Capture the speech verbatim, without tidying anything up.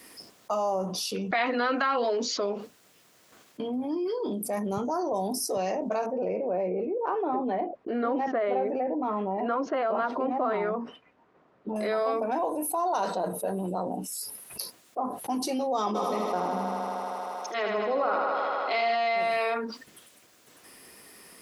Odd. Fernando Alonso. Hum, Fernando Alonso é brasileiro, é ele? Ah, não, né? Não, não sei. É brasileiro não, né? Não sei, eu, eu não acompanho. Não é, não. Eu... eu também ouvi falar já de Fernando Alonso. Bom, continuamos então. É, vamos lá. É...